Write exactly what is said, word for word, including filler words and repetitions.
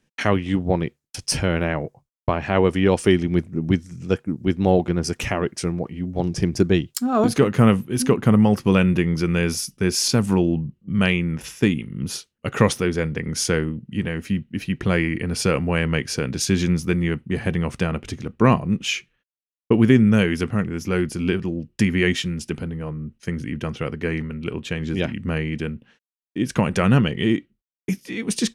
how you want it to turn out by however you're feeling with with the, with Morgan as a character and what you want him to be. Oh, okay. It's got kind of it's got kind of multiple endings, and there's there's several main themes across those endings. So, you know, if you if you play in a certain way and make certain decisions, then you're you're heading off down a particular branch. But within those, apparently there's loads of little deviations depending on things that you've done throughout the game and little changes yeah. that you've made, and it's quite dynamic. It, it it was just